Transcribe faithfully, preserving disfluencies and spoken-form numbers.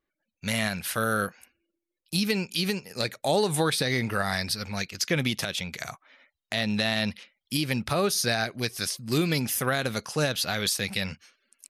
man, for even even like all of Vorksagen grinds, I'm like, it's going to be touch and go. And then even post that with this looming threat of Eclipse, I was thinking,